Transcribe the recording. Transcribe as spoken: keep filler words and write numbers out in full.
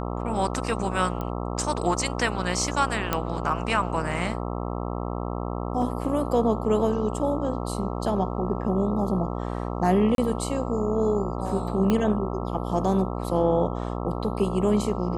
그럼 어떻게 보면 첫 오진 때문에 시간을 너무 낭비한 거네. 아, 그러니까 나 그래가지고 처음에 진짜 막 거기 병원 가서 막 난리도 치고 그 어, 돈이란 돈도 다 받아놓고서 어떻게 이런 식으로